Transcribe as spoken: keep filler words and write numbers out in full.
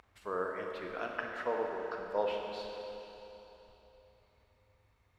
for into uncontrollable convulsions.